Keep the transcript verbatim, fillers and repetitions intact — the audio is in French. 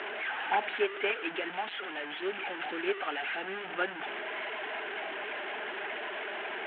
empiétait également sur la zone contrôlée par la famille von Braun.